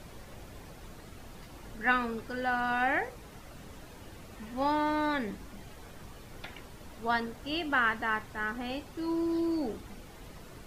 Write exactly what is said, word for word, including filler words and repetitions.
brown color one, one के बाद आता है two,